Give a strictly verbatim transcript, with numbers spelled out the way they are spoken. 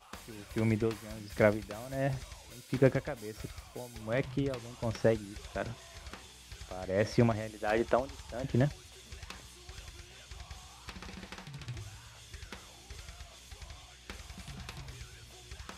que o filme doze anos de escravidão, né? Fica com a cabeça, como é que alguém consegue isso, cara? Parece uma realidade tão distante, né?